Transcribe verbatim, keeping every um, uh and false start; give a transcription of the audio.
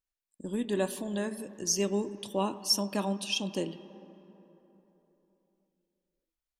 Rue de la Font Neuve, zéro trois, cent quarante Chantelle